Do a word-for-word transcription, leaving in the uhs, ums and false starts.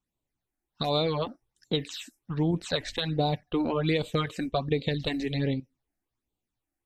However, its roots extend back to early efforts in public health engineering.